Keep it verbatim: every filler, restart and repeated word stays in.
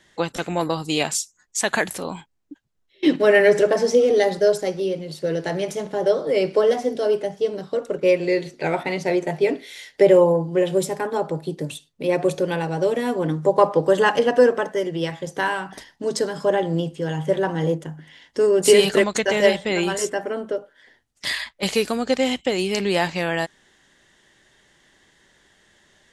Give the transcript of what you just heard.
Cuesta como dos días sacar todo. Bueno, en nuestro caso siguen las dos allí en el suelo. También se enfadó de ponlas en tu habitación mejor porque él él trabaja en esa habitación, pero las voy sacando a poquitos. Ya he puesto una lavadora, bueno, poco a poco. Es la, es la peor parte del viaje. Está mucho mejor al inicio, al hacer la maleta. ¿Tú Sí, tienes es como que previsto te hacer la despedís. maleta pronto? Es que como que te despedís del viaje, ¿verdad?